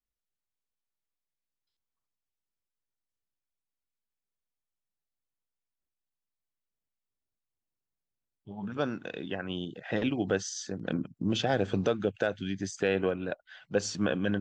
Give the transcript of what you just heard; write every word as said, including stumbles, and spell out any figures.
هو بيبان يعني حلو، بس م- مش عارف الضجة بتاعته دي تستاهل ولا لا. بس م- من